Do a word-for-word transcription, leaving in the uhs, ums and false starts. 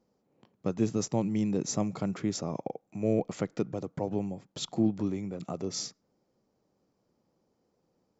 But this does not mean that some countries are more affected by the problem of school bullying than others.